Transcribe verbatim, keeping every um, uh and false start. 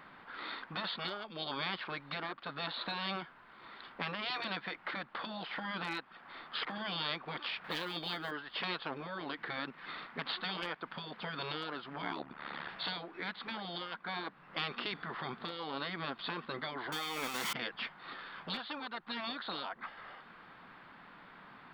This nut will eventually get up to this thing, and even if it could pull through that screw link, which I don't believe there was a chance in the world it could, it'd still have to pull through the nut as well. So it's going to lock up and keep you from falling, even if something goes wrong in the hitch. Let's see what that thing looks like.